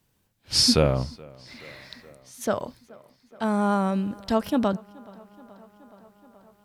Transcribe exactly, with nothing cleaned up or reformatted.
So, so, um, talking about